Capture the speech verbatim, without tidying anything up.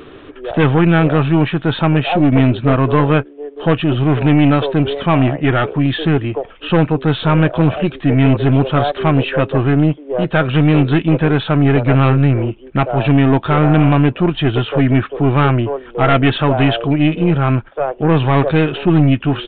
W tę wojnę angażują się te same siły międzynarodowe, choć z różnymi następstwami w Iraku i Syrii. Są to te same konflikty między mocarstwami światowymi i także między interesami regionalnymi. Na poziomie lokalnym mamy Turcję ze swoimi wpływami, Arabię Saudyjską i Iran oraz walkę sunnitów z